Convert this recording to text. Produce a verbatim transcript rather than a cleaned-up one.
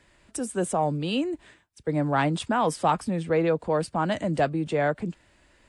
What does this all mean? Let's bring in Ryan Schmelz, Fox News radio correspondent and W J R contributor.